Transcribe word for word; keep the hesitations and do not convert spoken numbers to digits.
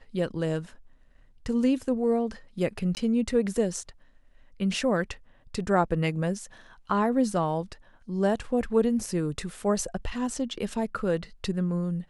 yet live, to leave the world, yet continue to exist. In short, to drop enigmas, I resolved, let what would ensue, to force a passage, if I could, to the moon.